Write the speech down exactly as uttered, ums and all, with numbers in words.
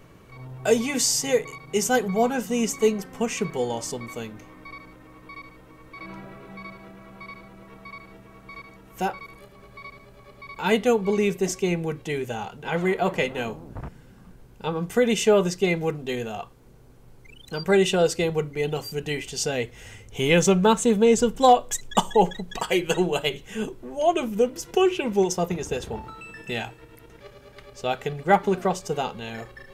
Are you serious? Is like one of these things pushable or something? That... I don't believe this game would do that. I re okay, no. I'm, I'm pretty sure this game wouldn't do that. I'm pretty sure this game wouldn't be enough of a douche to say, here's a massive maze of blocks. Oh, by the way, one of them's pushable. So I think it's this one. Yeah. So I can grapple across to that now.